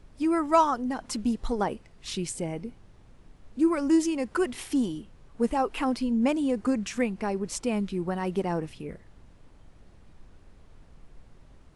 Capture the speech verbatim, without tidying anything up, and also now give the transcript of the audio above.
"You are wrong not to be polite," she said. "You are losing a good fee. Without counting many a good drink I would stand you when I get out of here."